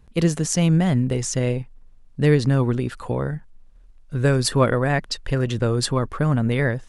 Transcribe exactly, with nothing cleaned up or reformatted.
It is the same men, they say. There is no relief corps. Those who are erect pillage those who are prone on the earth.